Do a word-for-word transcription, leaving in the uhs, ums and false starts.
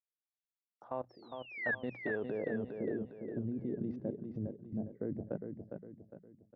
Partey, a midfielder, immediately stepped in at central defence.